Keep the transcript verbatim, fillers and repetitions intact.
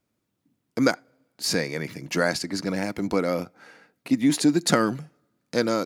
I'm not saying anything drastic is going to happen, but uh, get used to the term and uh,